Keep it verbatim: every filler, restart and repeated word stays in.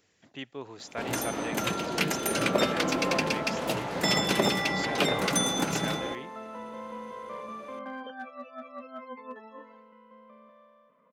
People who study subjects such as physics and fancy projects so low salary.